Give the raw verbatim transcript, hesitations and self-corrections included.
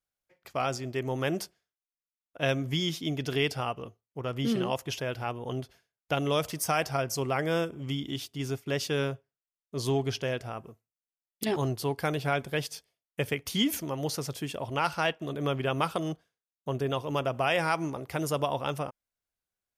quasi in dem Moment, ähm, wie ich ihn gedreht habe oder wie ich mhm. ihn aufgestellt habe. Und dann läuft die Zeit halt so lange, wie ich diese Fläche so gestellt habe. Ja. Und so kann ich halt recht effektiv, man muss das natürlich auch nachhalten und immer wieder machen und den auch immer dabei haben. Man kann es aber auch einfach